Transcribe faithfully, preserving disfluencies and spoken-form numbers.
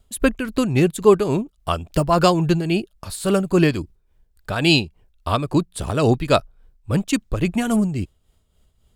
ఇన్స్ట్రక్టర్తో నేర్చుకోవటం అంత బాగా ఉంటుందని అస్సలనుకోలేదు, కానీ ఆమెకు చాలా ఓపిక, మంచి పరిజ్ఞానం ఉంది.